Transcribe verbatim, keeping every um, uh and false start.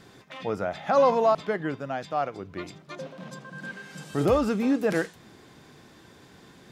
was a hell of a lot bigger than I thought it would be. For those of you that are